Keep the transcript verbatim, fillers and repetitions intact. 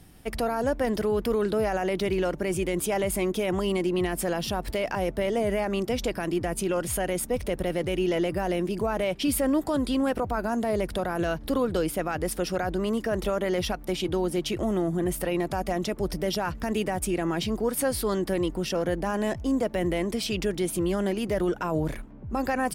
Electorală pentru turul doi al alegerilor prezidențiale se încheie mâine dimineață la șapte. A E P le reamintește candidaților să respecte prevederile legale în vigoare și să nu continue propaganda electorală. Turul doi se va desfășura duminică între orele șapte și douăzeci și unu. În străinătate a început deja. Candidații rămași în cursă sunt Nicușor Dan, independent, și George Simion, liderul A U R. Banca